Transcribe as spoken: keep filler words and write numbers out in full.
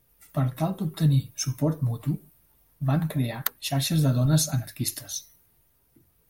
Per tal d'obtenir suport mutu, van crear xarxes de dones anarquistes.